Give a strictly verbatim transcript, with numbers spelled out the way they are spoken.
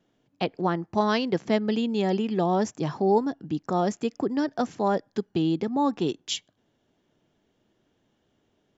At one point, the family nearly lost their home because they could not afford to pay the mortgage.